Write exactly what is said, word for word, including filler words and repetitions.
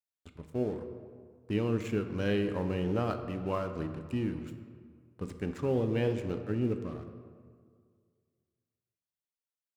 before. The ownership may or may not be widely diffused, but the control and management are unified.